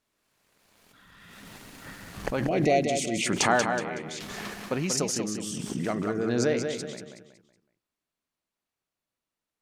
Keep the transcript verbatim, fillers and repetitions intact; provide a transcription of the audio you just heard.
Like, my dad just reached retirement age, but he still seems younger than his age.